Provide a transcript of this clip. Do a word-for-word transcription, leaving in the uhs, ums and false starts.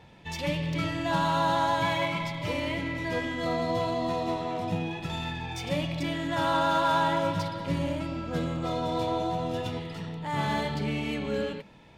Take delight in the Lord. Take delight in the Lord, and He will